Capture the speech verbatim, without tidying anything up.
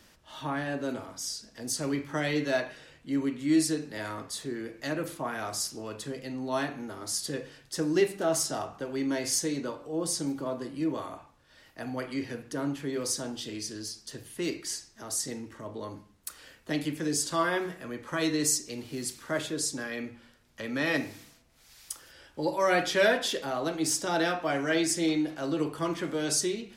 higher than us. And so we pray that you would use it now to edify us, Lord, to enlighten us, to, to lift us up, that we may see the awesome God that you are and what you have done through your Son Jesus to fix our sin problem. Thank you for this time, and we pray this in his precious name. Amen. Well, all right, church, uh, let me start out by raising a little controversy.